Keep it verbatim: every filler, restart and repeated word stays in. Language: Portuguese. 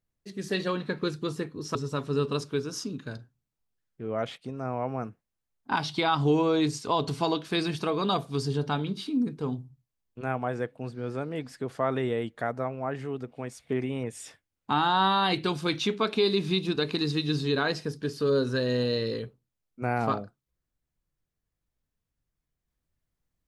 que seja a única coisa que você, você sabe fazer outras coisas sim, cara. Eu acho que não, ó, mano. Acho que arroz. Ó, tu falou que fez um estrogonofe, você já tá mentindo, então. Não, mas é com os meus amigos que eu falei, aí cada um ajuda com a experiência. Ah, então foi tipo aquele vídeo, daqueles vídeos virais que as pessoas é. fa- Não,